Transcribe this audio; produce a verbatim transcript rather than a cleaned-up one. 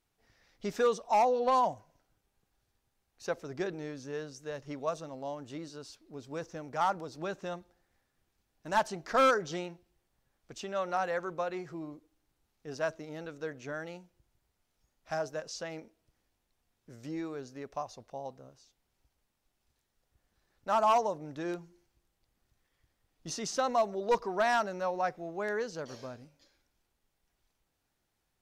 He feels all alone. Except for the good news is that he wasn't alone. Jesus was with him. God was with him. And that's encouraging. But you know, not everybody who is at the end of their journey has that same view as the Apostle Paul does. Not all of them do. You see, some of them will look around and they'll like, well, where is everybody?